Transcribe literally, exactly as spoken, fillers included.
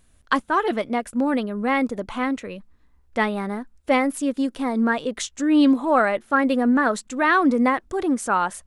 I thought of it next morning and ran to the pantry. Diana, fancy if you can my extreme horror at finding a mouse drowned in that pudding sauce.